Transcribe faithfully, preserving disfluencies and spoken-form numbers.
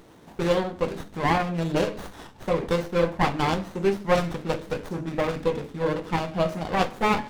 feel, but it's dry on your lips, so it does feel quite nice. So this range of lipsticks will be very good if you're the kind of person that likes that.